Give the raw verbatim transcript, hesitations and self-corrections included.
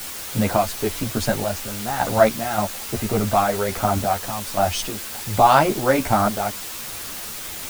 and they cost fifteen percent less than that right now if you go to buy raycon dot com slash stu. buy raycon dot com